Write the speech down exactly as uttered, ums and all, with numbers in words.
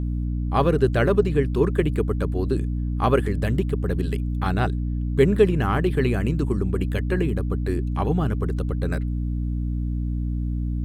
அவரது தளபதிகள் தோற்கடிக்கப்பட்டபோது அவர்கள் தண்டிக்கப்படவில்லை, ஆனால் பெண்களின் ஆடைகளை அணிந்து கொள்ளும்படி கட்டளையிடப்பட்டு அவமானப்படுத்தப்பட்டனர்.